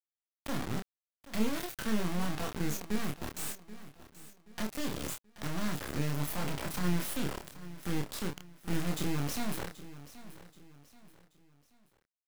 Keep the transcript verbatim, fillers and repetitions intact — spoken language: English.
A young criminal Button's madness. At these, the latter may have afforded a finer field for an acute and original observer.